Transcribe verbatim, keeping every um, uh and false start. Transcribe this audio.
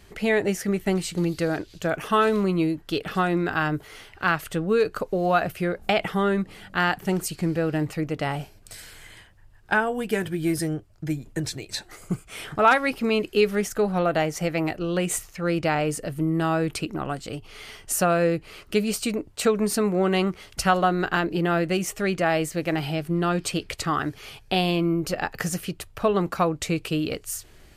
parent, these can be things you can be doing do at home when you get home um, after work, or if you're at home, uh, things you can build in through the day. Are we going to be using the internet? Well, I recommend every school holidays having at least three days of no technology. So give your student children some warning. Tell them, um, you know, these three days we're going to have no tech time. And because uh, if you pull them cold turkey, it's